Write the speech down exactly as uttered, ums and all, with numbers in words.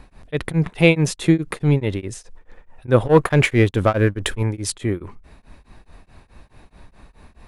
It contains two communities, and the whole country is divided between these two.